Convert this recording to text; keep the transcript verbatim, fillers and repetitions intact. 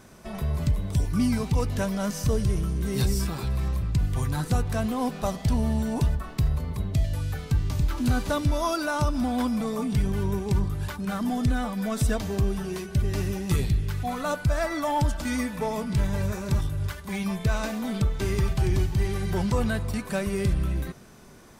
Promis au kotanga soye. Ponazaka no partout. Natamola mondo yo. Namona moi sia boyeke. On l'appelle l'ange du bonheur. Windani et bébé. Bongo natika ye.